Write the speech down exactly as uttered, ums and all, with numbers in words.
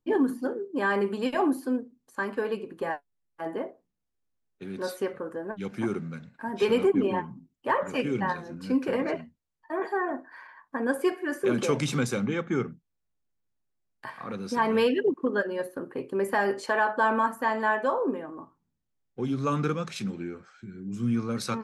Biliyor musun? Yani biliyor musun? Sanki öyle gibi geldi. Evet, Nasıl yapıldığını. yapıyorum ben. Ha, denedin Şarap mi yani? yapıyorum. Yapıyorum Gerçekten mi? zaten. Evet, Çünkü tabii evet. canım. Aha. Ha, nasıl yapıyorsun Yani çok ki? içmesem de yapıyorum. Arada Yani sırada. meyve mi kullanıyorsun peki? Mesela şaraplar mahzenlerde olmuyor mu? O yıllandırmak için oluyor. Ee, Uzun yıllar